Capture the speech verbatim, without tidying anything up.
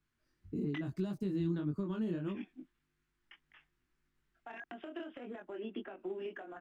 eh, las clases de una mejor manera, ¿no? Para nosotros es la política pública más